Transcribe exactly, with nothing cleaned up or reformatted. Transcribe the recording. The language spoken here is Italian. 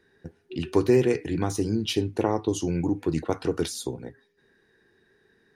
Il potere rimase incentrato su un gruppo di quattro persone.